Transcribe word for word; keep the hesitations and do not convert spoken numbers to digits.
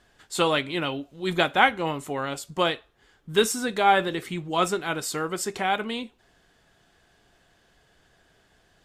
So, like, you know, we've got that going for us. But this is a guy that if he wasn't at a service academy,